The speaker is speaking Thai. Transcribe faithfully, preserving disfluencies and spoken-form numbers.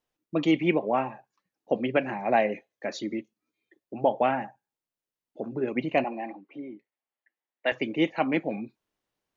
เมื่อกี้พี่บอกว่าผมมีปัญหาอะไรกับชีวิตผมบอกว่าผมเบื่อวิธีการทำงานของพี่แต่สิ่งที่ทำให้ผม